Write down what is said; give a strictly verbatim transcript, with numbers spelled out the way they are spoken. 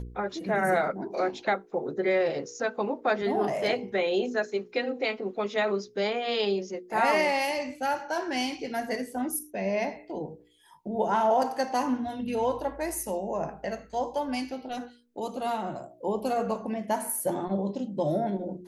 Ele Ótica, dizia, não é. ótica podre é essa? Como pode ele Não não ter é. bens assim? Porque não tem aquilo, congela os bens e tal. É, exatamente, mas eles são espertos. O- a ótica estava no nome de outra pessoa, era totalmente outra, outra, outra documentação, outro dono.